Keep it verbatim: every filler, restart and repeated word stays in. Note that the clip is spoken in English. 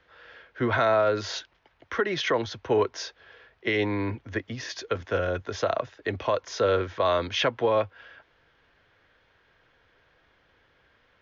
who has pretty strong support in the east of the, the south, in parts of um, Shabwa